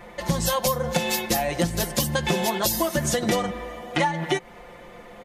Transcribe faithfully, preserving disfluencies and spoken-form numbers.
Con sabor, y a ellas les gusta como nos mueve el Señor.